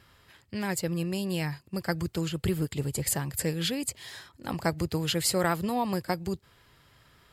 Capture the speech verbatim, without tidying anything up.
Но, тем не менее, мы как будто уже привыкли в этих санкциях жить, нам как будто уже все равно, мы как будто